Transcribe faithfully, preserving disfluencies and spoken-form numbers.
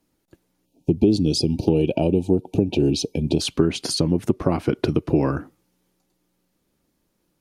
The business employed out-of-work printers and dispersed some of the profit to the poor.